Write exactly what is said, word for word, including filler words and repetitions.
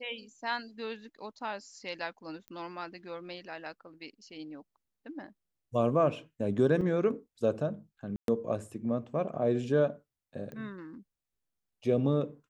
Şey, sen gözlük o tarz şeyler kullanıyorsun. Normalde görmeyle alakalı bir şeyin yok, değil mi? Var var. Yani göremiyorum zaten. Hani miyop astigmat var. Ayrıca e, Hmm. camı